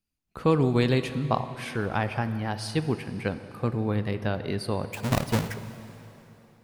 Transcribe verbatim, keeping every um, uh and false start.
科卢维雷城堡是爱沙尼亚西部城镇科卢维雷的一座城堡建筑。